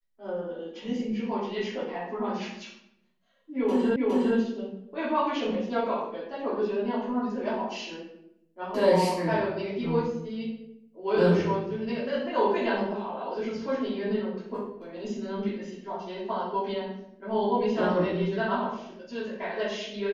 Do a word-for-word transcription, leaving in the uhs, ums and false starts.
呃成型之后直接扯开铺上去就，那个我真的那个我真的是，我也不知道为什么每次要搞这个，但是我就觉得那样铺上去特别好吃。然对，后还是，有那个地锅嗯鸡，我有的时嗯候就是那个那那个我更加弄不好了，我就是搓成一个那种椭椭圆形的那种饼的形状，直接放在锅边，然后莫名其妙点点滴，嗯。觉得蛮好吃的，就是在感觉在吃一个